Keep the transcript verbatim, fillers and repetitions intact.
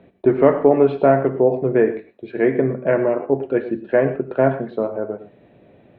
De vakbonden staken volgende week, dus reken er maar op dat je trein vertraging zal hebben.